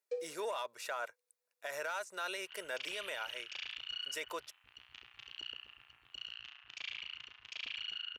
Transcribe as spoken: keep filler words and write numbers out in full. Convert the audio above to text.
इहो आबशार अहराज नाले हिक नदीअ में आहे जेको